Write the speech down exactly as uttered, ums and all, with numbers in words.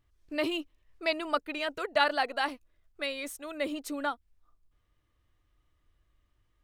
ਨਹੀਂ! ਮੈਨੂੰ ਮੱਕੜੀਆਂ ਤੋਂ ਡਰ ਲੱਗਦਾ ਹੈ। ਮੈਂ ਇਸ ਨੂੰ ਨਹੀਂ ਛੂਹਣਾ।